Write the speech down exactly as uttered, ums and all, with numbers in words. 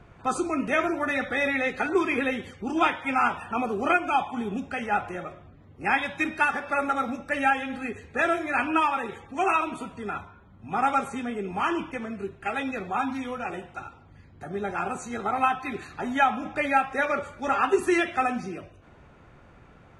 பசும்பொன் தேவருடைய பெயரிலே கல்லூரிகளை உருவாக்கினார் நமது உரங்கா புலி மூக்கையா தேவர். நியாயத்திற்காக பிறந்தவர் மூக்கையா என்று பேரறிஞர் அண்ணா அவரை புகழாரம் சுட்டினார். மறவர் சீமையின் மாணிக்கம் என்று கலைஞர் வாஞ்சியோடு அழைத்தார். தமிழக அரசியல் வரலாற்றில் ஐயா மூக்கையா தேவர் ஒரு அதிசய களஞ்சியம்.